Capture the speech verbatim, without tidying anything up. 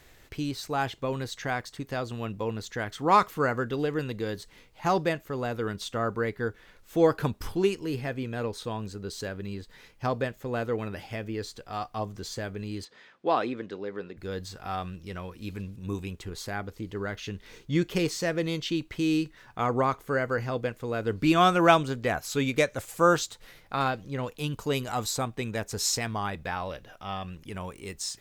P slash bonus tracks, two thousand one bonus tracks, Rock Forever, Delivering the Goods, Hellbent for Leather, and Starbreaker. Four completely heavy metal songs of the seventies. Hellbent for Leather, one of the heaviest uh, of the seventies. Well, even Delivering the Goods, um, you know, even moving to a Sabbathy direction. U K seven inch E P, uh, Rock Forever, Hellbent for Leather, Beyond the Realms of Death. So you get the first, uh, you know, inkling of something that's a semi-ballad. Um, you know, it's